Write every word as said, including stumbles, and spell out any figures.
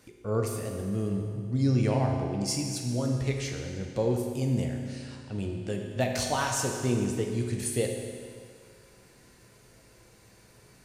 the Earth and the moon really are. But when you see this one picture and they're both in there, I mean, the, that classic thing is that you could fit